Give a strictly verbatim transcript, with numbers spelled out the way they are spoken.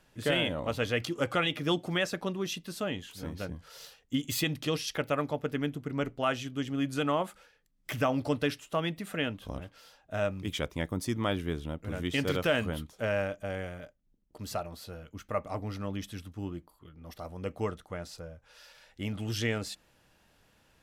Sim, ou seja, a crónica dele começa com duas citações. Sim, sim. E, e sendo que eles descartaram completamente o primeiro plágio de dois mil e dezanove, que dá um contexto totalmente diferente. Claro. Não é? um, e que já tinha acontecido mais vezes, não é? Por visto, entretanto, era uh, uh, começaram-se os próprios, alguns jornalistas do Público não estavam de acordo com essa indulgência.